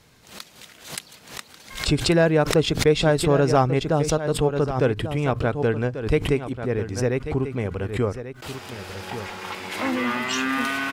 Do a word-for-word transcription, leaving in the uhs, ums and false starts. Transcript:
Çiftçiler yaklaşık beş ay sonra zahmetli hasatla topladıkları tütün yapraklarını tek tek iplere dizerek kurutmaya bırakıyor.